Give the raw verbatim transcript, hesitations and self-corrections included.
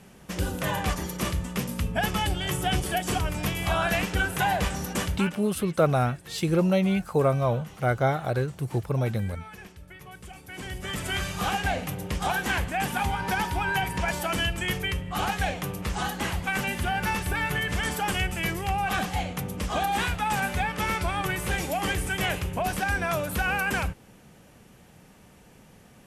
टीपू सुल्ताना सिग्रोमनायनि खौराङाव रागा आरो दुखु फोरमायदोंमोन।